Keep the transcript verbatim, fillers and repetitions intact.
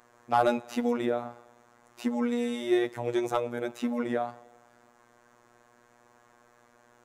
나는 티볼리야. 티볼리의 경쟁 상대는 티볼리야.